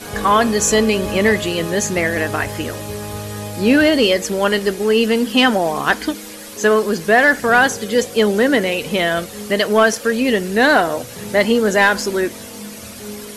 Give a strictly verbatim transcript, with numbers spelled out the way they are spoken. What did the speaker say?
condescending energy in this narrative, I feel. You idiots wanted to believe in Camelot, so it was better for us to just eliminate him than it was for you to know that he was absolute